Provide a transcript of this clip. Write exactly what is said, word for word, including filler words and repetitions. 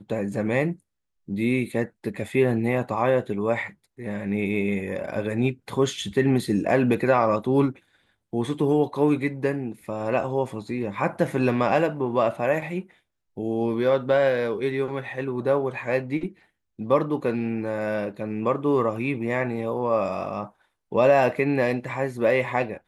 بتاعت زمان دي كانت كفيلة إن هي تعيط الواحد يعني. أغانيه بتخش تلمس القلب كده على طول، وصوته هو قوي جدا، فلا هو فظيع. حتى في لما قلب وبقى فراحي وبيقعد بقى وإيه اليوم الحلو ده والحاجات دي، برضو كان كان برضو رهيب يعني. هو ولا كأن أنت حاسس بأي حاجة.